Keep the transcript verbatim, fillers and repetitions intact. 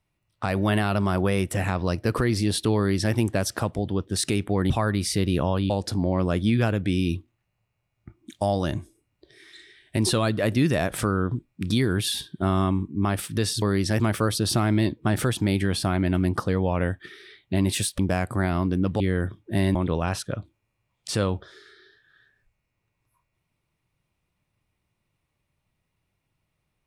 I went out of my way to have like the craziest stories. I think that's coupled with the skateboarding party city, all Baltimore. Like you got to be all in. And so I, I do that for years. Um, my this stories. I my first assignment, my first major assignment. I'm in Clearwater, and it's just background in the year and going to Alaska. So